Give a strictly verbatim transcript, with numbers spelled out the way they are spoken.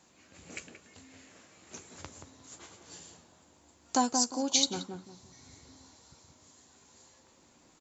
Так скучно.